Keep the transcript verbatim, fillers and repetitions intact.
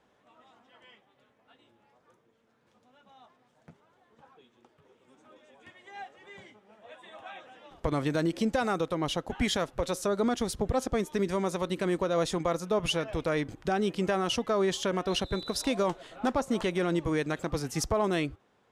Ponownie Dani Quintana do Tomasza Kupisza. Podczas całego meczu współpraca pomiędzy tymi dwoma zawodnikami układała się bardzo dobrze. Tutaj Dani Quintana szukał jeszcze Mateusza Piątkowskiego. Napastnik Jagiellonii był jednak na pozycji spalonej.